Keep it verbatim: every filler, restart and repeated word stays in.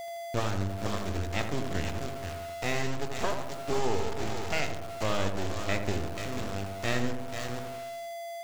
trying to come up with an apple drink, and the top floor is hacked by the hackers. And